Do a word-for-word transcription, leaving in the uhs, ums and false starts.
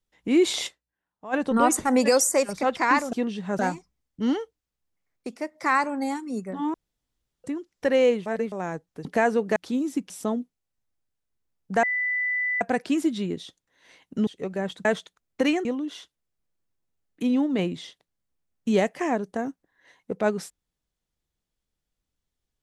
Ixi, olha, eu tô Nossa, doidinha amiga, eu sei, aqui, fica só de caro, quinze quilos de ração. né? Hum? Fica caro, né, amiga? Nossa, eu tenho três, várias latas. No caso, eu gasto quinze que são, dá para quinze dias. No- Eu gasto, gasto trinta quilos em um mês. E é caro, tá? Eu pago